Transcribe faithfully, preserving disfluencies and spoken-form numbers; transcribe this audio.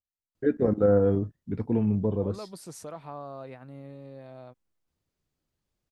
بيت ولا بتاكلهم من بره والله بس؟ بص الصراحة يعني